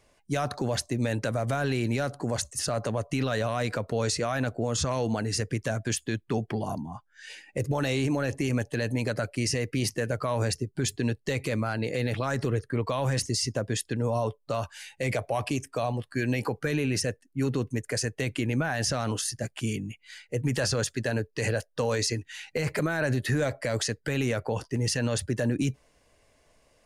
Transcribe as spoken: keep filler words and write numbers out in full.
jatkuvasti mentävä väliin, jatkuvasti saatava tila ja aika pois ja aina kun on sauma, niin se pitää pystyä tuplaamaan. Et monet, monet ihmettelee, että minkä takia se ei pisteitä kauheasti pystynyt tekemään, niin ei ne laiturit kyllä kauheasti sitä pystynyt auttaa, eikä pakitkaan, mutta kyllä niin pelilliset jutut, mitkä se teki, niin mä en saanut sitä kiinni, että mitä se olisi pitänyt tehdä toisin. Ehkä määrätyt hyökkäykset peliä kohti, niin sen olisi pitänyt itse